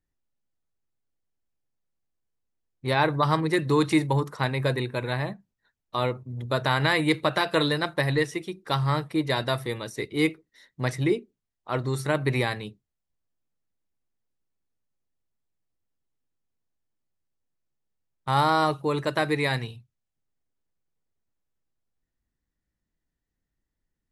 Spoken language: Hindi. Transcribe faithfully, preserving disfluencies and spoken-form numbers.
यार वहां मुझे दो चीज बहुत खाने का दिल कर रहा है। और बताना, ये पता कर लेना पहले से कि कहाँ की ज्यादा फेमस है। एक मछली, और दूसरा बिरयानी। हाँ, कोलकाता बिरयानी।